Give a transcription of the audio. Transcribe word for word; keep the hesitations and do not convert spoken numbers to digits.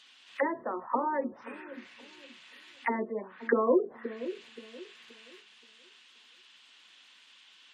That's a hard G. As in goat.